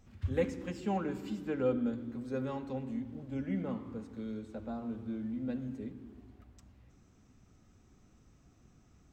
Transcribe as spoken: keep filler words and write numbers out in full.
L'expression « le Fils de l'homme » que vous avez entendu, ou de l'humain, parce que ça parle de l'humanité,